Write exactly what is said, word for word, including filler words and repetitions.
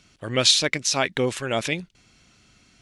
Or must second sight go for nothing?